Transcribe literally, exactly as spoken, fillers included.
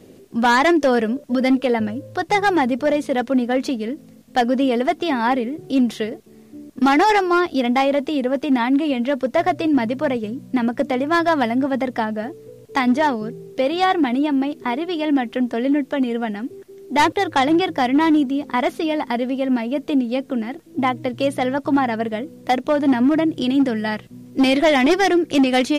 வாரந்தோறும் புதன்கிழமை புத்தக மதிப்புரை சிறப்பு நிகழ்ச்சியில் பகுதி எழுபத்தி ஆறில் இன்று மனோரமா இரண்டாயிரத்தி இருபத்தி நான்கு என்ற புத்தகத்தின் மதிப்புரையை நமக்கு தெளிவாக வழங்குவதற்காக தஞ்சாவூர் பெரியார் மணியம்மை அறிவியல் மற்றும் தொழில்நுட்ப நிறுவனம் டாக்டர் கலைஞர் கருணாநிதி அரசியல் அறிவியல் மையத்தின் இயக்குனர் டாக்டர் கே செல்வகுமார் அவர்கள் தற்போது நம்முடன் இணைந்துள்ளார். நேர்கள் அனைவரும் இந்நிகழ்ச்சியை